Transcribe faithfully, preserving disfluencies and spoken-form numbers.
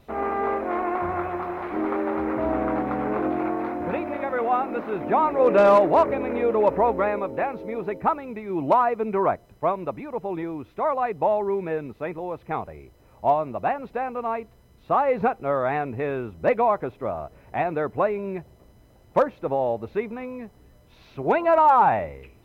This is John Rodell welcoming you to a program of dance music coming to you live and direct from the beautiful new Starlight Ballroom in Saint Louis County. On the bandstand tonight, Cy Zentner and his big orchestra, and they're playing, first of all this evening, Swing It High.